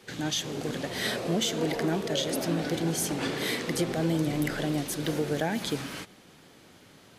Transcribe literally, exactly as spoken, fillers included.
нашего города мощи были к нам торжественно перенесены, где поныне они хранятся в дубовой раке.